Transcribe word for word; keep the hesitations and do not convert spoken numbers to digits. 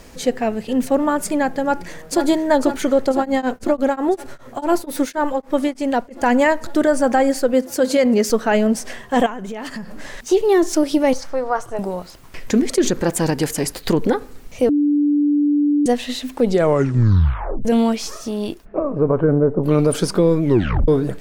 ciekawych informacji na temat codziennego przygotowania programów oraz usłyszałam odpowiedzi na pytania, które zadaję sobie codziennie słuchając radia. Dziwnie odsłuchiwać swój własny głos. Czy myślisz, że praca radiowca jest trudna? Chyba. Zawsze szybko działać. Wiadomości. Zobaczyłem, jak to wygląda wszystko. No, jak